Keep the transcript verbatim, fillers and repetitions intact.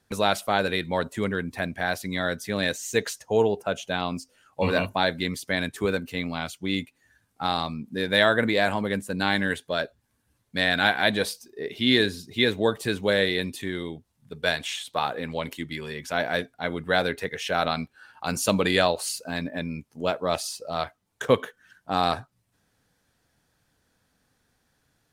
his last five that he had more than two hundred ten passing yards. He only has six total touchdowns over mm-hmm. that five game span, and two of them came last week. Um, they, they are going to be at home against the Niners, but man, I, I just, he is, he has worked his way into the bench spot in one Q B leagues. I, I, I would rather take a shot on, on somebody else and, and let Russ uh, cook uh,